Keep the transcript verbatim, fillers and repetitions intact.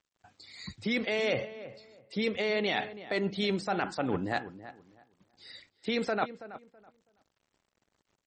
ทีม A ทีม A เนี่ยเป็นทีมสนับสนุนฮะทีมสนับ